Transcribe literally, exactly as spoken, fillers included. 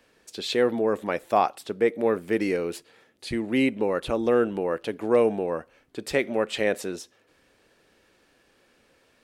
to share more of my thoughts, to make more videos, to read more, to learn more, to grow more, to take more chances.